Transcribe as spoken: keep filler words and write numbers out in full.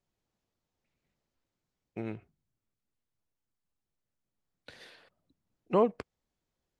Mm. No,